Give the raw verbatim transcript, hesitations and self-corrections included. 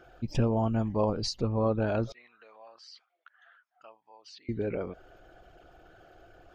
می توانم با استفاده از این لباس غواصی بروم؟